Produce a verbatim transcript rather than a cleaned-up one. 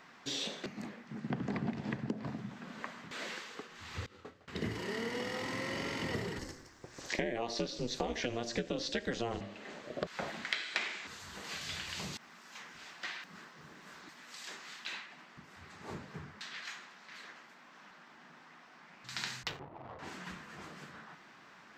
Okay, all systems function. Let's get those stickers on.